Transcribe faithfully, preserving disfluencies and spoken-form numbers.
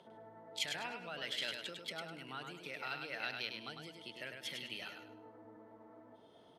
शराब वाला शख्स चुपचाप नमाजी के आगे आगे मस्जिद की तरफ चल दिया।